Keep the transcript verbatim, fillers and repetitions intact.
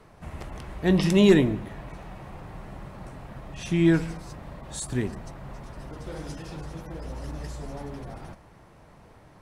engineering shear strain.